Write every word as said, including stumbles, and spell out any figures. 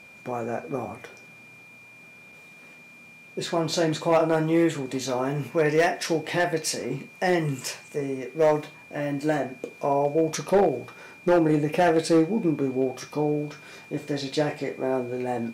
by that rod. This one seems quite an unusual design, where the actual cavity and the rod and lamp are water cooled. Normally the cavity wouldn't be water cooled if there's a jacket round the lamp